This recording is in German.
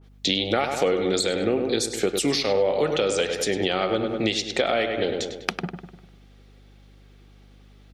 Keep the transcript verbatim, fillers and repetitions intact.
Die nachfolgende Sendung ist für Zuschauer unter sechzehn Jahren nicht geeignet.